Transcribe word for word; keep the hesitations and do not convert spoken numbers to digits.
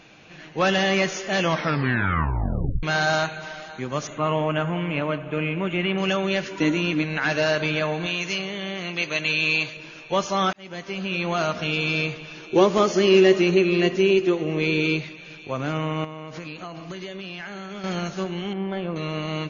ولا يسأل حميما يبصرونهم يود المجرم لو يفتدي من عذاب يومئذ ببنيه وصاحبته وأخيه وفصيلته التي تؤويه ومن في الأرض جميعا ثم ينفع